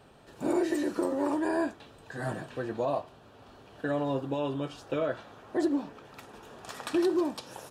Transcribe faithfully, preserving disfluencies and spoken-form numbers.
Oh, is it Corona? Corona. Where's your ball? Corona loves the ball as much as Thor. Where's the ball? Where's the ball?